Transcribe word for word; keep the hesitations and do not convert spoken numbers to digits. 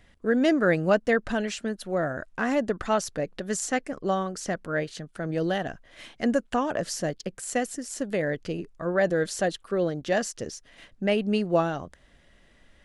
Remembering what their punishments were, I had the prospect of a second long separation from Yoletta, and the thought of such excessive severity, or rather of such cruel injustice, made me wild.